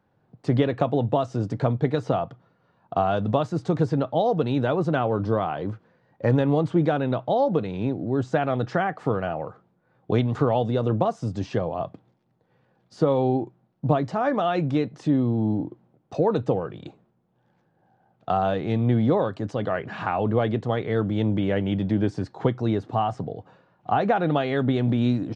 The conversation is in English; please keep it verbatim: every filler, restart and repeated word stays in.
to get a couple of buses to come pick us up. Uh, the buses took us into Albany. That was an hour drive. And then once we got into Albany, we're sat on the track for an hour, waiting for all the other buses to show up. So by the time I get to Port Authority uh, in New York, it's like, all right, how do I get to my Airbnb? I need to do this as quickly as possible. I got into my Airbnb